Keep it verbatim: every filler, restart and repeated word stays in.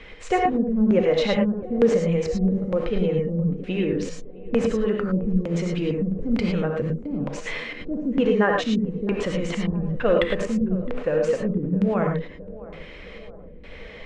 Stepan Arkadyevich had not chosen his political opinions and views. His political opinions and views came to him of themselves. He did not choose the stripes of his hat and coat, but simply took those that would be worn.